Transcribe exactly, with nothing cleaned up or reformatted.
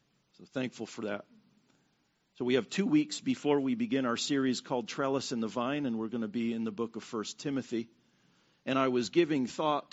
So thankful for that. So we have two weeks before we begin our series called Trellis and the Vine, and we're going to be in the book of First Timothy. And I was giving thought